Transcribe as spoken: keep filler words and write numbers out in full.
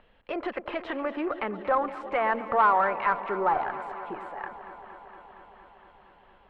Into the kitchen with you, and don't stand glowering after Lance, he said.